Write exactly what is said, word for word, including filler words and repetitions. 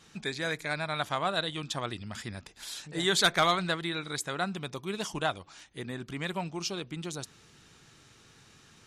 Antes ya de que ganaran la fabada, era yo un chavalín, imagínate. Ya. Ellos acababan de abrir el restaurante, me tocó ir de jurado en el primer concurso de pinchos de